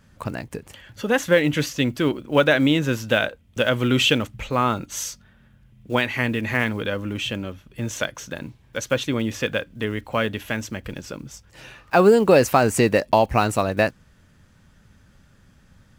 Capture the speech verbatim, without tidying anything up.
connected. So that's very interesting too. What that means is that the evolution of plants went hand in hand with the evolution of insects then, especially when you said that they require defense mechanisms. I wouldn't go as far as to say that all plants are like that.